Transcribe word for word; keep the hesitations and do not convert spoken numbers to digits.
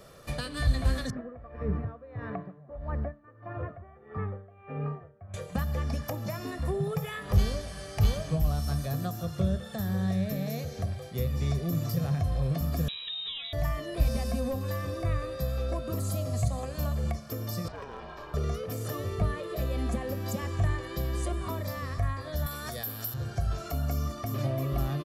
Tangan tangan sebelum pakai di awean. Wadon nakal bakat dikudang-kudang. Wong lanang ganok kebetae yen diunjrang-unjrang. Lane dadi wong lanang kudu sing solot. Supaya yen jaluk jatah sun ora alot. Ya. Molan